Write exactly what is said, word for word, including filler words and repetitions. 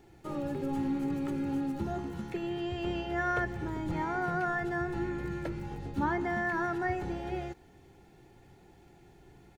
முக்தி ஆத்மஞானம் மன அமைதி